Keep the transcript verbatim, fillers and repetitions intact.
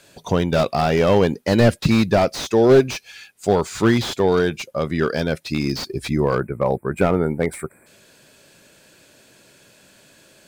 coin dot io and N F T dot storage for free storage of your N F Ts if you are a developer. Jonathan, thanks for